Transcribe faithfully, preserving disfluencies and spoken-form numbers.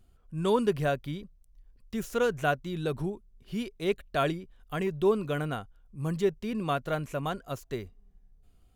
नोंद घ्या की, तिस्र जाती लघु ही एक टाळी आणि दोन गणना म्हणजे तीन मात्रांसमान असते.